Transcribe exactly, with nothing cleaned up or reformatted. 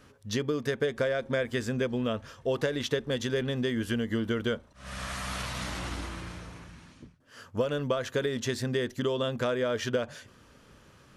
Cıbıltepe Kayak Merkezi'nde bulunan otel işletmecilerinin de yüzünü güldürdü. Van'ın Başkale ilçesinde etkili olan kar yağışı da